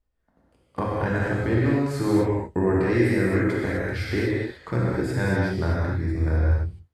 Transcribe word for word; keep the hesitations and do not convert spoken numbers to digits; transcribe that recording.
Ob eine Verbindung zu Rhodesia Ridgeback besteht, konnte bisher nicht nachgewiesen werden.